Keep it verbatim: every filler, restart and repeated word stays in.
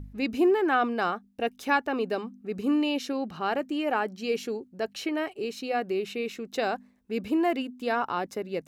विभिन्ननाम्ना प्रख्यातमिदं विभिन्नेषु भारतीयराज्येषु दक्षिण एशियादेशेषु च विभिन्नरीत्या आचर्यते।